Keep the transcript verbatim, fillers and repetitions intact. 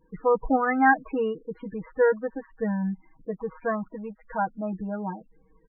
Before pouring out tea, it should be stirred with a spoon, that the strength of each cup may be alike.